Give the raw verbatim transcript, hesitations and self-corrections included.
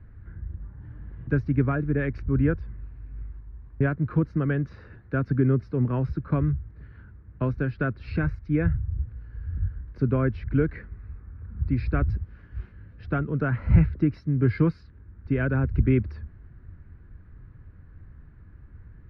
dass die Gewalt wieder explodiert. Wir hatten einen kurzen Moment dazu genutzt, um rauszukommen aus der Stadt Shastir, zu Deutsch Glück. Die Stadt stand unter heftigsten Beschuss. Die Erde hat gebebt.